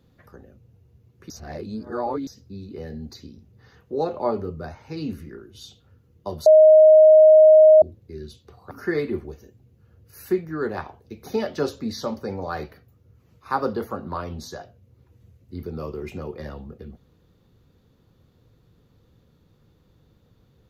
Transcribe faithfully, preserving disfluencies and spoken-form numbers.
acronym. P R E N T. What are the behaviors of is creative with it. Figure it out. It can't just be something like have a different mindset, even though there's no M in